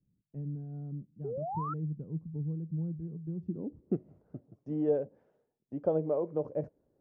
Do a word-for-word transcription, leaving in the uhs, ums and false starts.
En uh, ja, dat uh, levert ook een behoorlijk mooi beeldje op. die, uh, die kan ik me ook nog echt